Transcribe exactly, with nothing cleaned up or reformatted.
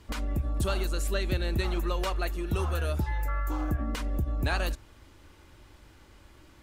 Twelve years of slaving and then you blow up like you Lupiter. Now that